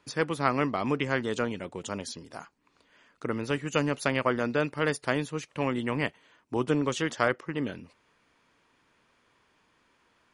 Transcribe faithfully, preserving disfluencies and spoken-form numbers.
세부 사항을 마무리할 예정이라고 전했습니다. 그러면서 휴전 협상에 관련된 팔레스타인 소식통을 인용해 모든 것이 잘 풀리면